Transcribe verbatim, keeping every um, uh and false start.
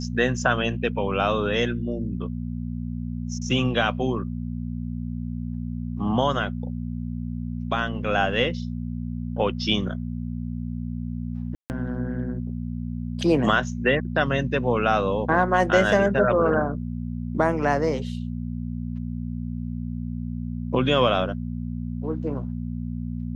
densamente poblado del mundo. Singapur, Mónaco, Bangladesh o China. China. Más densamente poblado. Ah, más densamente poblado. Bangladesh. Última palabra. Último.